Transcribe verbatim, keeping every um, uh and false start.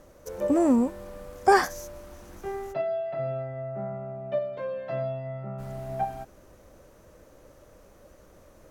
もうあ